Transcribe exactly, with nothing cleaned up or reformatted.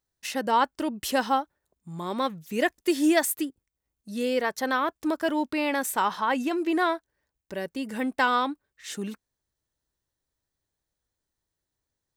शताब्द्यभ्यः मम विरक्तिः अस्ति, ये रचनात्मकरूपेण साहाय्यं विना प्रतिघण्टां शुल्कं स्वीकुर्वन्ति।